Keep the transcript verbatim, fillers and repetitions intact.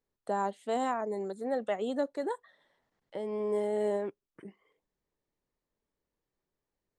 كنت عارفاها عن المدينة البعيدة وكده، إن